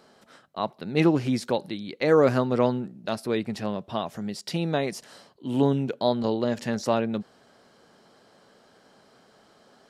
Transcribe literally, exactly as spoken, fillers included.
Up the middle, he's got the aero helmet on. That's the way you can tell him apart from his teammates. Lund on the left-hand side in the